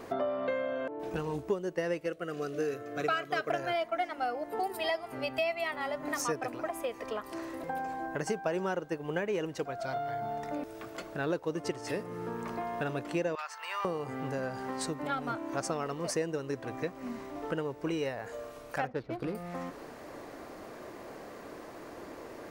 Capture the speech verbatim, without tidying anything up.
நம்ம உப்பு வந்து தேவைக்கேற்ப நம்ம வந்து பார்த்து அப்புறமே கூட நம்ம உப்பும் மிளகும் தேவையான அளவுக்கு நம்ம அப்புறம் கூட சேர்த்துக்கலாம். கடைசி பரிமாறதுக்கு முன்னாடி எலுமிச்சை பழச்சாறு பயன்படுத்தி நல்லா கொதிச்சிருச்சு. இப்போ நம்ம கீரை வாசனையும் இந்த சூப் ரசம் வாடமும் சேர்ந்து வந்துட்டு இருக்கு. இப்போ நம்ம புளியை கரைச்சி வச்ச புளி